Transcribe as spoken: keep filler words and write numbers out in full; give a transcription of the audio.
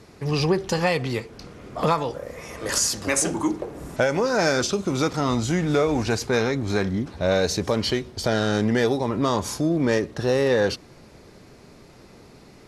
Vous jouez très bien. Bravo. Merci beaucoup. Merci beaucoup. Euh, moi, euh, je trouve que vous êtes rendu là où j'espérais que vous alliez. Euh, c'est punché. C'est un numéro complètement fou, mais très... Euh,